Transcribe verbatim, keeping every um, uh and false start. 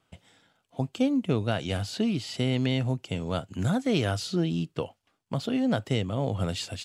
保険料が安い生命保険はなぜ安いと、まあ、そういうようなテーマをお話しさせ